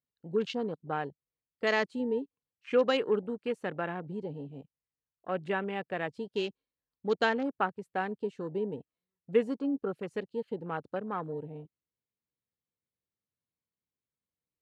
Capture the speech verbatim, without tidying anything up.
گلشن اقبال کراچی میں شعبہ اردو کے سربراہ بھی رہے ہیں اور جامعہ کراچی کے مطالعہ پاکستان کے شعبے میں وزٹنگ پروفیسر کی خدمات پر مامور ہیں۔